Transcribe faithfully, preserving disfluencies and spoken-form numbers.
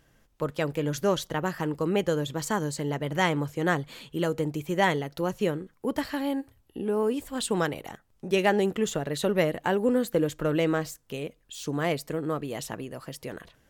Porque aunque los dos trabajan con métodos basados en la verdad emocional y la autenticidad en la actuación, Uta Hagen lo hizo a su manera, llegando incluso a resolver algunos de los problemas que su maestro no había sabido gestionar.